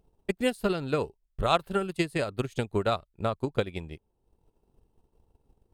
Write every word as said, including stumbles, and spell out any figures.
యజ్ఞస్థలంలో ప్రార్థనలు చేసే అదృష్టం కూడా నాకు కలిగింది.